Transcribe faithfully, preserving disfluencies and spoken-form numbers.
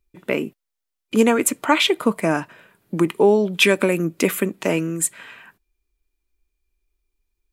be. You know, it's a pressure cooker with all juggling different things.